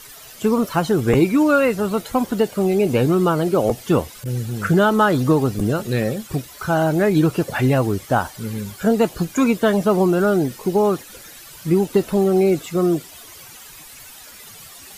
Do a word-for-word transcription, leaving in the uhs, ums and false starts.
지금 사실 외교에 있어서 트럼프 대통령이 내놓을 만한 게 없죠. 음흠. 그나마 이거거든요. 네. 북한을 이렇게 관리하고 있다. 음흠. 그런데 북쪽 입장에서 보면은 그거 미국 대통령이 지금